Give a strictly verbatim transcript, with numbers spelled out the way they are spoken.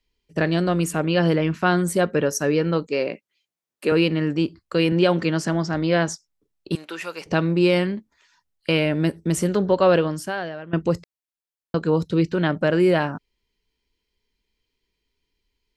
extrañando a mis amigas de la infancia, pero sabiendo que, que hoy en el di- que hoy en día, aunque no seamos amigas, intuyo que están bien. Eh, me, me siento un poco avergonzada de haberme puesto que vos tuviste una pérdida.